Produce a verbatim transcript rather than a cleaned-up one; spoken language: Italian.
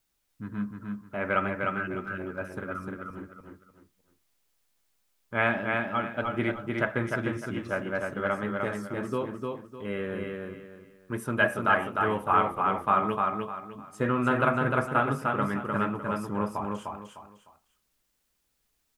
Mhm, mhm. È È veramente veramente bello, bello, deve essere bello, deve essere veramente veramente. bello. Eh, eh, al- addiri- cioè, Addirittura, penso cioè, di penso sì, di cioè, sì, deve cioè, essere deve essere veramente veramente assurdo. assurdo. E E mi sono mi detto, sono detto, dai, devo dai, devo farlo, devo farlo, devo farlo. farlo. Se non Se andrà non come andrà come quest'anno, quest'anno, sicuramente l'anno sicuramente l'anno prossimo lo prossimo lo faccio. faccio.